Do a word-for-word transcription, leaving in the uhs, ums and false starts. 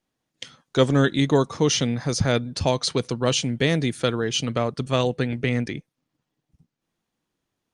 Governor Igor Koshin has had talks with the Russian Bandy Federation about developing bandy.